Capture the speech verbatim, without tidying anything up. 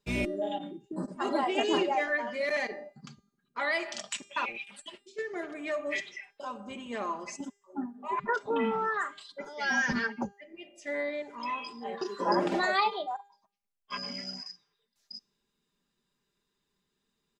Okay, very good. All right. So, teacher Maria will show a video. So, let me turn off my